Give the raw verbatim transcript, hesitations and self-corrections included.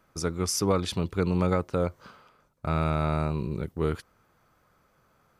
Jak rozsyłaliśmy prenumeratę, jakby